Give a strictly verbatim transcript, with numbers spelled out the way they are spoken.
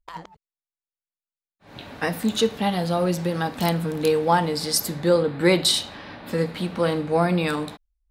My future plan has always been my plan from day one, is just to build a bridge for the people in Borneo.